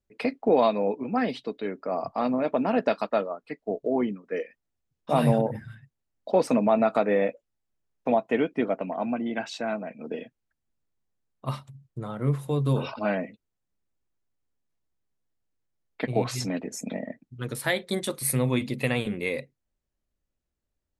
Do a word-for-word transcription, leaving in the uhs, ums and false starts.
結構あの、上手い人というか、あの、やっぱ慣れた方が結構多いので、あはいはいはい。の、コースの真ん中で止まってるっていう方もあんまりいらっしゃらないので、あ、なるほど。はい。結構おすすえーめですね。なんか最近ちょっとスノボ行けてないんで、